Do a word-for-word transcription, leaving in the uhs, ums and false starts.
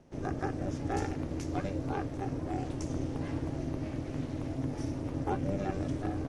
Understand what is not understand.